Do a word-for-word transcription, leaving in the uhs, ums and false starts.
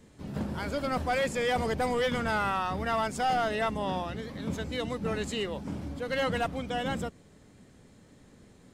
A nosotros nos parece, digamos, que estamos viendo una, una avanzada, digamos, en un sentido muy progresivo. Yo creo que la punta de lanza